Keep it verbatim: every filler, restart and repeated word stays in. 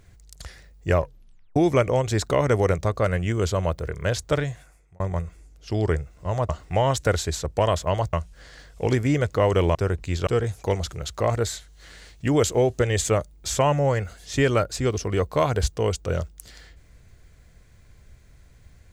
Ja Hovland on siis kahden vuoden takainen U S Amateurin mestari, maailman suurin amata. Mastersissa paras amata. Oli viime kaudella törkisattori kolmaskymmenestoinen. U S Openissa samoin, siellä sijoitus oli jo kaksitoista ja